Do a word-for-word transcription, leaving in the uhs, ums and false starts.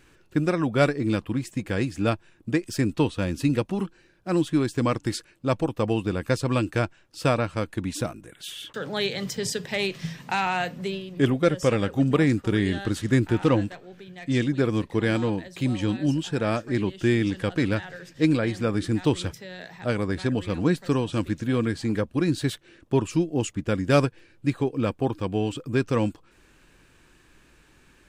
tendrá lugar en la turística isla de Sentosa, en Singapur, anunció este martes la portavoz de la Casa Blanca, Sarah Huckabee Sanders. El lugar para la cumbre entre el presidente Trump y el líder norcoreano Kim Jong-un será el Hotel Capella en la isla de Sentosa. Agradecemos a nuestros anfitriones singapurenses por su hospitalidad, dijo la portavoz de Trump,